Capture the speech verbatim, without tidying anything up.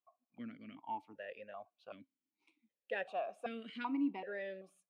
we're not going to offer that, you know, so. Gotcha. So how many bedrooms